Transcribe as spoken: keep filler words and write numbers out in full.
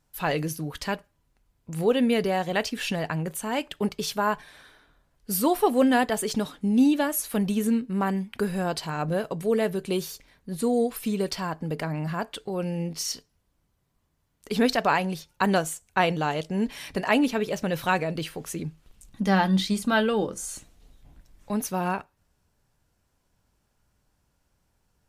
Fall gesucht hat, wurde mir der relativ schnell angezeigt und ich war so verwundert, dass ich noch nie was von diesem Mann gehört habe, obwohl er wirklich so viele Taten begangen hat. Und ich möchte aber eigentlich anders einleiten, denn eigentlich habe ich erstmal eine Frage an dich, Fuchsi. Dann schieß mal los. Und zwar,